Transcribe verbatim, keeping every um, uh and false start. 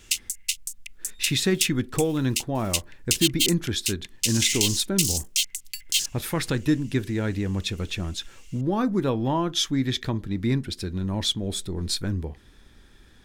She said she would call and inquire if they'd be interested in a store in Svendborg. At first I didn't give the idea much of a chance. Why would a large Swedish company be interested in our small store in Svendborg?